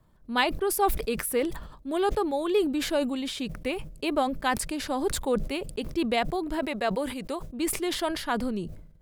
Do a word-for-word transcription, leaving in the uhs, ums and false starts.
Microsoft Excel মূলত মৌলিক বিষয়গুলি শিখতে এবং কাজকে সহজ করতে একটি ব্যাপকভাবে ব্যবহৃত বিশ্লেষণ সাধনী।